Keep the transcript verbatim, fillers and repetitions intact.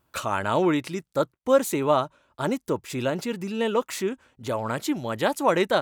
खाणावळींतली तत्पर सेवा आनी तपशीलांचेर दिल्लें लक्ष जेवणाची मजाच वाडयता.